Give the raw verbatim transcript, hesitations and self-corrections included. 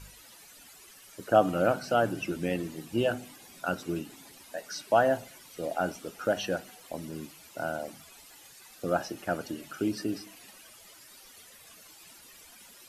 the carbon dioxide that's remaining in here as we expire, so as the pressure on the um, thoracic cavity increases.